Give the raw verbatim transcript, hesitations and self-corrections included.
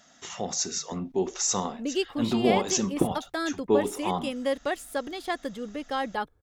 forces on both sides, मिगी and the खुशी है war is कि इस important हफ्तांत to उप्पर both सेह्त armies. केंद्र पर सभनें शा तजुर्बेकार डॉक्टर